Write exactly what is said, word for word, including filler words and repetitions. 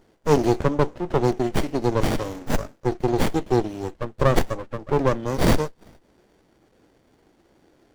Egli è combattuto dai principi della scienza, perché le sue teorie contrastano con quelle ammesse